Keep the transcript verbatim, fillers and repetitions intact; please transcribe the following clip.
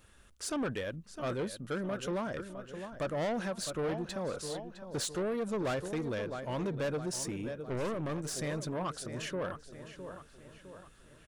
Some are dead, Some others dead, very, much alive, very much alive, but all have a story to tell us, the story of the life they led on the bed of the sea or among the sands and rocks of the shore.